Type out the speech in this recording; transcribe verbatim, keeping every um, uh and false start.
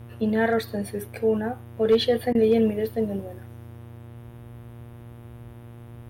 Inarrosten zizkiguna, horixe zen gehien miresten genuena.